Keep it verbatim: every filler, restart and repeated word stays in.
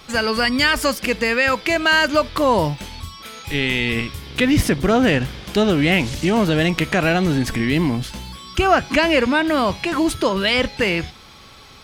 A los dañazos que te veo. ¿Qué más, loco? Eh... ¿Qué dice, brother? Todo bien. Íbamos a ver en qué carrera nos inscribimos. ¡Qué bacán, hermano! ¡Qué gusto verte!